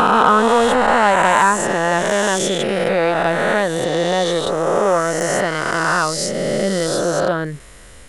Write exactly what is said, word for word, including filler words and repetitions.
ongoing pride by asking that their message be carried by friends and measures before the Senate and House, and this was done.